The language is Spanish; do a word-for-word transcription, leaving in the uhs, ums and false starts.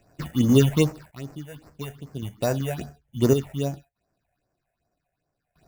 Y huesos han sido expuestos en Italia, Grecia,